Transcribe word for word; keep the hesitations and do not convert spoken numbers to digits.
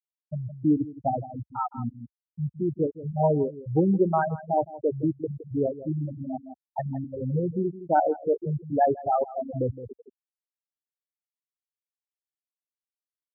Schwierigkeiten haben. Diese neue Wohngemeinschaft der bietet wir ihnen eine Möglichkeit und vielleicht auch eine Lösung.